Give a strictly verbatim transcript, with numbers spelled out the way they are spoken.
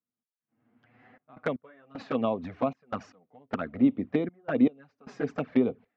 A campanha nacional de vacinação contra a gripe terminaria nesta sexta-feira,